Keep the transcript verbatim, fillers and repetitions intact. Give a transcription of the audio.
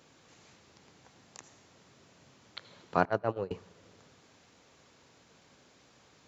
Пора домой.